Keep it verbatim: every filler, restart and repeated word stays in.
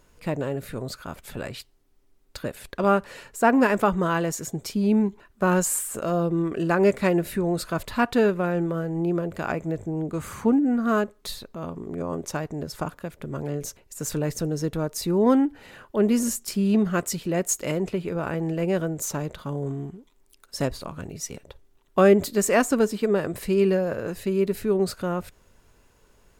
eine Führungskraft vielleicht trifft. Aber sagen wir einfach mal, es ist ein Team, was ähm, lange keine Führungskraft hatte, weil man niemand geeigneten gefunden hat. Ähm, ja, in Zeiten des Fachkräftemangels ist das vielleicht so eine Situation. Und dieses Team hat sich letztendlich über einen längeren Zeitraum selbst organisiert. Und das Erste, was ich immer empfehle für jede Führungskraft,